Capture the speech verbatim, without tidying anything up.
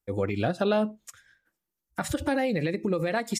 γορίλας, αλλά αυτός παρά είναι. Δηλαδή, πουλοβεράκι